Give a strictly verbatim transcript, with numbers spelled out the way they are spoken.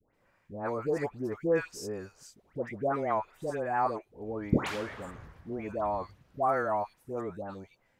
Now, what I was able to do with this is put the dummy off, set it out at where you place them, move the dog, fire it off, throw the dummy,